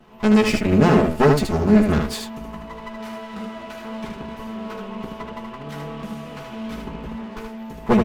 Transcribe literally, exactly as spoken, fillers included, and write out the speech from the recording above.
and there should be no vertical movement. When